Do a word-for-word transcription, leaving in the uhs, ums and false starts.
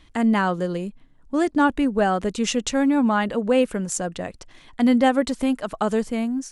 And now, Lily, will it not be well that you should turn your mind away from the subject, and endeavour to think of other things?